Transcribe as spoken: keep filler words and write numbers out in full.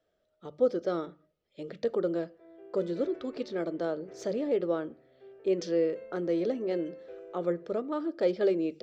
அப்போது தான், என்கிட்ட கொடுங்க, கொஞ்ச தூரம் தூக்கிட்டு நடந்தால் சரியாயிடுவான் என்று அந்த இளைஞன் அவள் புறமாக கைகளை நீட்ட